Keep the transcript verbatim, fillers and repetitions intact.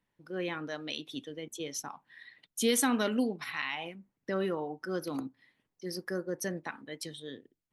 各样的媒体都在介绍，街上的路牌都有各种，就是各个政党的，就是